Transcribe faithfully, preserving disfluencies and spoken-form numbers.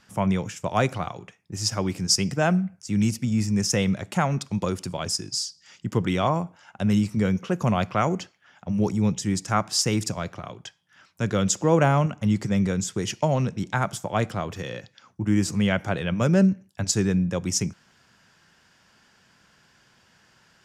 from the option for iCloud. This is how we can sync them. So you need to be using the same account on both devices. You probably are. And then you can go and click on iCloud. And what you want to do is tap Save to iCloud. Then go and scroll down and you can then go and switch on the apps for iCloud here. We'll do this on the iPad in a moment. And so then they'll be synced.